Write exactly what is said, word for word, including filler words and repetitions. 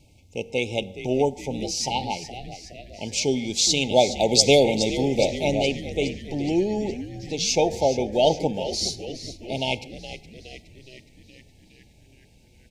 that they had bored from the side. I'm sure you've seen it. Right, I was there when they blew that. And they, they blew the shofar to welcome us. And I...